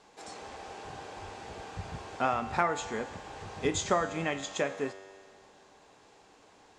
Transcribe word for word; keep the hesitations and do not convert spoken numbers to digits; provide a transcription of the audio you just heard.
um, power strip. It's charging. I just checked this.